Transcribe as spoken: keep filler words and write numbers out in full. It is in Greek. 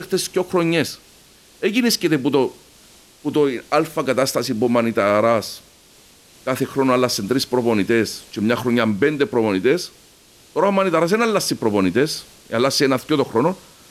χτες και χρονιές. Έγινες και που το, που το αλφα κατάσταση που μανιταράς κάθε χρόνο άλλασαν τρεις προπονητές και μια χρονιά πέντε προπονητές. Τώρα ο μανιταράς δεν αλλάσει προπονητές, αλλάσει ένα-δυο το χρόνο.